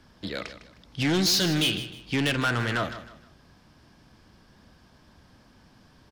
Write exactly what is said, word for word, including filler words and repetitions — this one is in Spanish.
Yoon Sun Mi y un hermano menor.